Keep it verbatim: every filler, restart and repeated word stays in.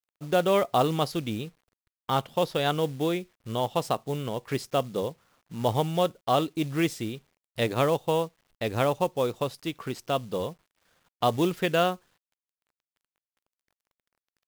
বাগদাদৰ Al Masudi আঠশ ছয়ানব্বৈ নশ ছাপন্ন খ্ৰীষ্টাব্দ, মহম্মদ আল-ইদ্ৰিচি এঘাৰশ এঘাৰশ পঁয়ষষ্ঠি খ্ৰীষ্টাব্দ, আবুল ফেদা